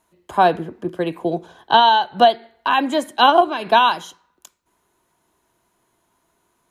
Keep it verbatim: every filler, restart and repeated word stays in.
probably be pretty cool. Uh, but I'm just, oh my gosh.